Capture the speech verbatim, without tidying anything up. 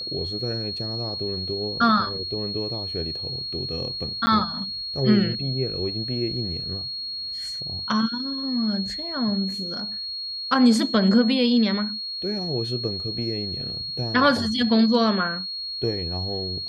我是在加拿大多伦多，在嗯多伦多大学里头读的本科，嗯但我已经嗯毕业了，我已经毕业一年了。啊，啊，这样子啊，你是本科毕业一年吗？对啊，我是本科毕业一年了，但然后直接工作了吗？对，然后